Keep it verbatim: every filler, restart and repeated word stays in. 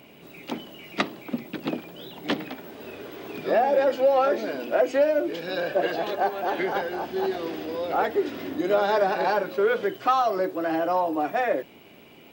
Yeah, that's Lois. That's him. I could, you know, I had a, I had a terrific cow lick when I had all my hair.